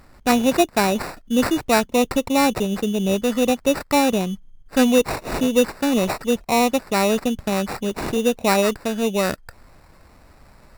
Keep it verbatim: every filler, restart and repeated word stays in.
By his advice, Missus Blackwell took lodgings in the neighborhood of this garden, from which she was furnished with all the flowers and plants which she required for her work.